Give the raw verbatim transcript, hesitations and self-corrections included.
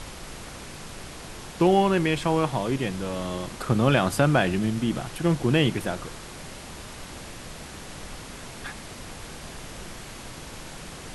东欧那边稍微好一点的，可能两三百人民币吧，就跟国内一个价格。